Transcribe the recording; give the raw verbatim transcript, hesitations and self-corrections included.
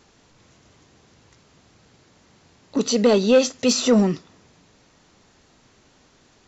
у тебя есть писюн